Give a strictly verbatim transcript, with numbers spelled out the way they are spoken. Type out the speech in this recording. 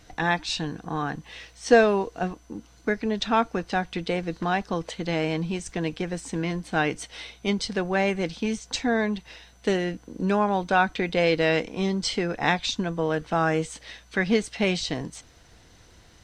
action on. So uh, we're going to talk with Doctor David Michael today, and he's going to give us some insights into the way that he's turned the normal doctor data into actionable advice for his patients.